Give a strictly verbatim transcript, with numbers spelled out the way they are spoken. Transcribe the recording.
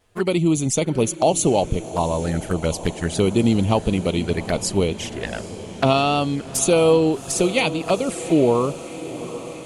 Everybody who was in second place also all picked La La Land for Best Picture, so it didn't even help anybody that it got switched. Yeah. Um, so, so yeah, the other four